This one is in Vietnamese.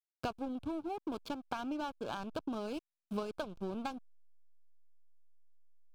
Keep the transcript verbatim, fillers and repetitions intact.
Cả vùng thu hút một trăm tám mươi ba dự án cấp mới với tổng vốn đăng